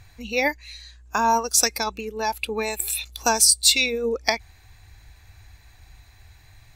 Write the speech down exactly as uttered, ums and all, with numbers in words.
here. Uh, looks like I'll be left with plus two x